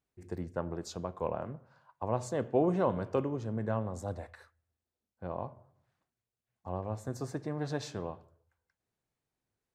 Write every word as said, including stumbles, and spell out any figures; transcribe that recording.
kteří tam byli třeba kolem, a vlastně použil metodu, že mi dal na zadek. Jo? Ale vlastně co se tím vyřešilo?